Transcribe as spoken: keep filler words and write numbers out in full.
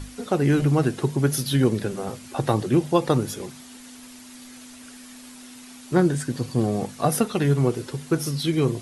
朝から夜まで特別授業みたいなパターンと両方あったんですよ。なんですけど、その、朝から夜まで特別授業の